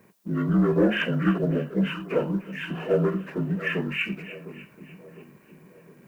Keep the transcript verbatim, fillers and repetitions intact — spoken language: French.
Les numéros sont librement consultables et sous format électronique sur le site.